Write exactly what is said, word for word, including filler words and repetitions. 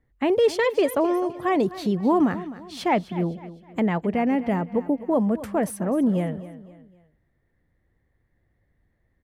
An dai shafe tsawon kwanaki goma sha biyu ana gudanar da bukukuwan mutuwar sarauniyar.